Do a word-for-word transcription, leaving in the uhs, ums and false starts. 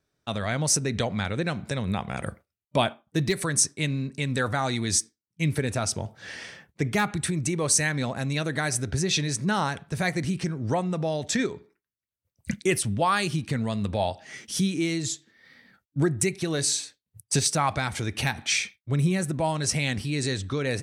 other. I almost said they don't matter. They don't, they don't not matter. But the difference in, in their value is infinitesimal. The gap between Deebo Samuel and the other guys at the position is not the fact that he can run the ball too. It's why he can run the ball. He is ridiculous to stop after the catch. When he has the ball in his hand, he is as good as